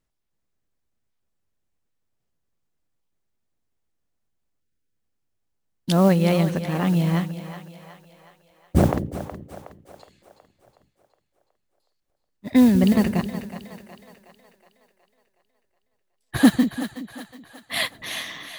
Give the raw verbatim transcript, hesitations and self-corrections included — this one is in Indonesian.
Oh iya yang sekarang ya. Mm, benar Kak.